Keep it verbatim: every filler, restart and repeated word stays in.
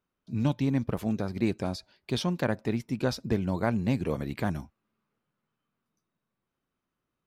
No tienen profundas grietas que son características del nogal negro americano.